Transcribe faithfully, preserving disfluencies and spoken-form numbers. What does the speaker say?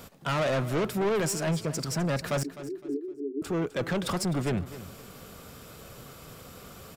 Aber er wird wohl, das ist eigentlich ganz interessant, er hat quasi, er könnte trotzdem gewinnen.